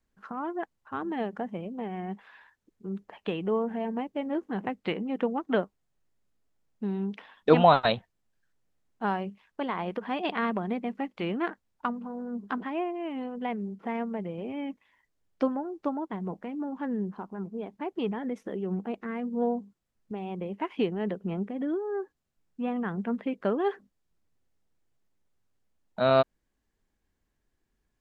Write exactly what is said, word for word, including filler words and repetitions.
Khó đó, khó mà có thể mà ừ, chạy đua theo mấy cái nước mà phát triển như Trung Quốc được. Ừ. Nhưng Đúng rồi. rồi với lại tôi thấy a i bữa nay đang phát triển đó. Ông không ông thấy làm sao mà để tôi muốn tôi muốn làm một cái mô hình hoặc là một cái giải pháp gì đó để sử dụng a i vô mà để phát hiện ra được những cái đứa gian lận trong thi cử á. Ờ,